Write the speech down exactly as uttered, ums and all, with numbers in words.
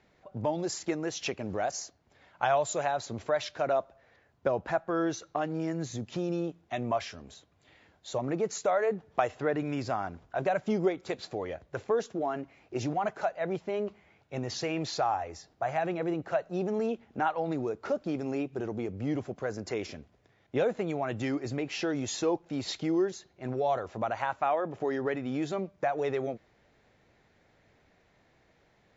boneless, skinless chicken breasts. I also have some fresh cut up bell peppers, onions, zucchini, and mushrooms. So I'm going to get started by threading these on. I've got a few great tips for you. The first one is you want to cut everything in the same size. By having everything cut evenly, not only will it cook evenly, but it'll be a beautiful presentation. The other thing you want to do is make sure you soak these skewers in water for about a half hour before you're ready to use them. That way they won't